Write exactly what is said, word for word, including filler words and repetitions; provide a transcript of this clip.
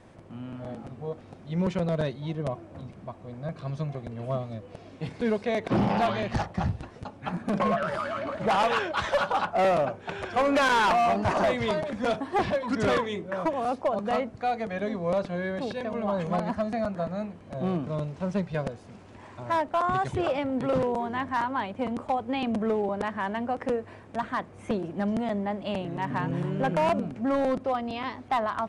음. 그리고 이모셔널의 E를 막, 이, 맡고 있는 감성적인 용화영애. 또 이렇게 감각의 어, 정답! 타이밍! 그 타이밍! 각각의 매력이 뭐야? 저희 씨엠블루만의 음악이 탄생한다는 네, 음. 그런 탄생 비화가 있습니다. ค่ะก็ ซี เอ็ม Blue นะคะหมายถึงโค้ดเนม Blue นะคะนั่นก็คือรหัสสีน้ำเงินนั่นเองนะคะแล้วก็ Blue ตัวนี้แต่ละอัล